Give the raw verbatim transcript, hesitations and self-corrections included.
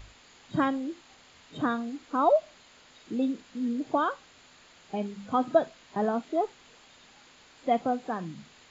Chan Chang-Hao, Linn Yinghua, and Cuthbert Aloysius Shepherdson.